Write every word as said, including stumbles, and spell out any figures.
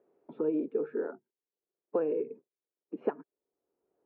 所以就是会想